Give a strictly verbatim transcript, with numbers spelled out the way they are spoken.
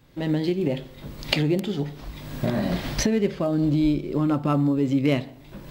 Même manger l'hiver, qui revient toujours. Ouais. Vous savez, des fois on dit on n'a pas un mauvais hiver.